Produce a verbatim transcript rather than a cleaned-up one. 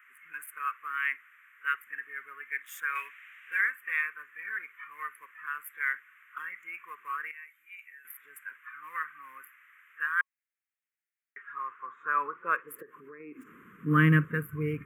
is going to stop by. That's going to be a really good show. Thursday, I have a very powerful pastor, Adi Gwabadia. He is just a powerhouse. That's a powerful show. We've got just a great lineup this week.